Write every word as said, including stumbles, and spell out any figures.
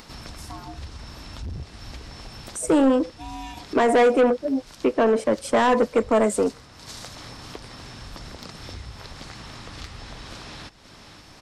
Sim, mas aí tem muita gente ficando chateada, porque, por exemplo,